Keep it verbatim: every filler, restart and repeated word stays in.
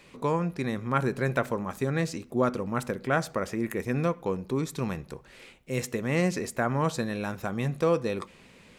punto com tiene más de treinta formaciones y cuatro masterclass para seguir creciendo con tu instrumento. Este mes estamos en el lanzamiento del